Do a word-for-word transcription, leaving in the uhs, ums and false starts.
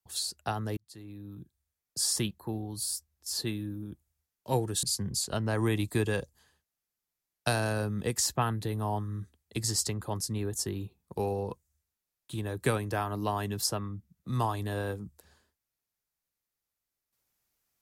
and they do sequels to older seasons, and they're really good at um, expanding on existing continuity, or, you know, going down a line of some minor